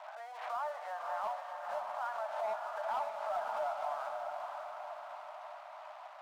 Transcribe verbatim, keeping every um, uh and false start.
Same side again now. This time I fall to the outside of that arm.